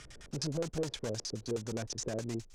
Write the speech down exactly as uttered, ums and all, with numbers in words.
This is no place for us to observe the latest hourly